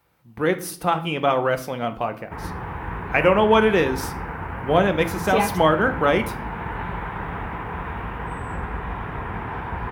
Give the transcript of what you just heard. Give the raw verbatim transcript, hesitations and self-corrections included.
Brits talking about wrestling on podcasts. I don't know what it is. One, it makes it sound yeah. smarter, right?